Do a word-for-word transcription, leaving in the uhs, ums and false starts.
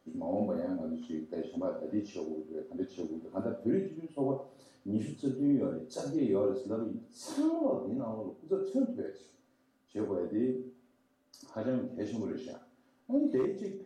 maomba yang ada sui tai shamba tadi chogu tadi chogu anda 별이 주준 소가 이십점이요 짜게 열었으면 상어 이나로 그저 천도했죠. 제거에디 가장 개심을 시작. 아니 대체